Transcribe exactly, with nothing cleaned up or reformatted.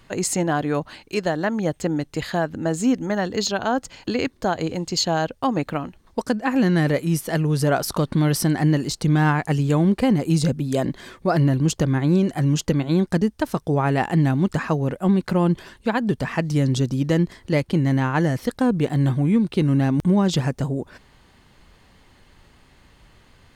السيناريو إذا لم يتم اتخاذ مزيد من الإجراءات لإبطاء انتشار أوميكرون. وقد أعلن رئيس الوزراء سكوت موريسون أن الاجتماع اليوم كان إيجابيا، وأن المجتمعين المجتمعين قد اتفقوا على أن متحور أوميكرون يعد تحديا جديدا، لكننا على ثقة بأنه يمكننا مواجهته.